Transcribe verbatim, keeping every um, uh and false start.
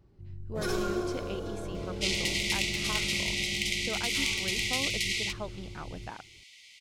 who are new to A E C proposals as possible. So I'd be grateful if you could help me out with that.